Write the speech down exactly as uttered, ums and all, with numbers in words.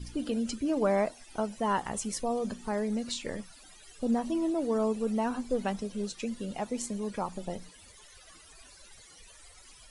beginning to be aware of that as he swallowed the fiery mixture, but nothing in the world would now have prevented his drinking every single drop of it.